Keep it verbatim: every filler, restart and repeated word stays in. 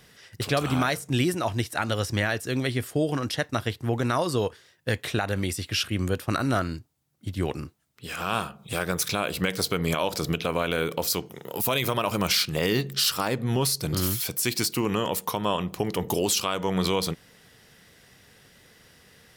Ich Total. glaube, die meisten lesen auch nichts anderes mehr als irgendwelche Foren und Chatnachrichten, wo genauso äh, kladdemäßig geschrieben wird von anderen Idioten. Ja, ja, ganz klar. Ich merke das bei mir auch, dass mittlerweile auf so, vor allem, weil man auch immer schnell schreiben muss, dann mhm. verzichtest du ne, auf Komma und Punkt und Großschreibung und sowas. Und